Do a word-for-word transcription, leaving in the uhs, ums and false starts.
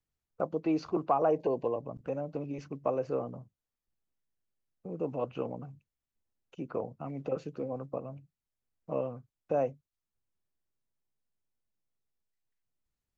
তারপর তো স্কুল পালাইতো পোলাপান, তাই না? তুমি কি স্কুল পালাইছো জানো? তুমি তো ভদ্র মনে হয়। কি কও, আমি তো আছি, তুমি মনে পালাম। ও, তাই?